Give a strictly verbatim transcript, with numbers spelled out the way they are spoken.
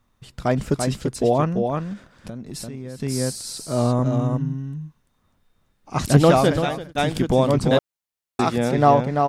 dreiundvierzig, dreiundvierzig geboren. geboren. Dann ist sie jetzt, jetzt ähm, achtzig Jahre alt geboren. neunzehnhundertachtzig, genau, ja. genau.